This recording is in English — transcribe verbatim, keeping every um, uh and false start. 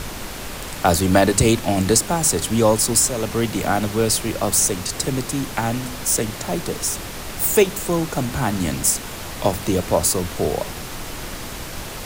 As we meditate on this passage, we also celebrate the anniversary of Saint Timothy and Saint Titus, faithful companions of the Apostle Paul.